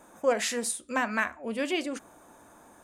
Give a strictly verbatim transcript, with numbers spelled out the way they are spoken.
或者是谩骂，我觉得这就是